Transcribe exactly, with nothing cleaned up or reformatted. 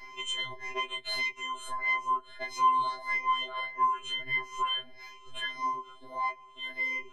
You tell me that I keep you forever, and so lovingly I urge you, dear friend, do what you need.